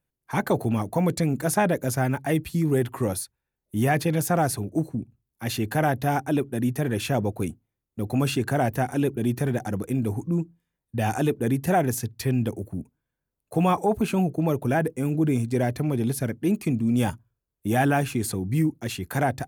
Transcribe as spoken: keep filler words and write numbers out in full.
Haka kuma, Kwamitin Ƙasa da Ƙasa na I P Red Cross ya ci nasara sau uku a shekara ta alif ɗari tara da sha bakwai da kuma shekara ta alif ɗari tara da arba'in da hudu da alif ɗari tara da sittin da uku. Kuma ofishin Hukumar Kula da ‘Yan Gudun Hijira ta Majalisar Ɗinkin Duniya ya lashe sau biyu a shekara ta